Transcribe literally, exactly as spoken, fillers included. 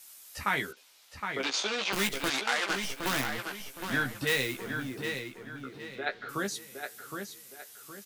tired, tired. But as soon as you reach for the Irish Spring, your day, your day, that crisp, that crisp, that crisp.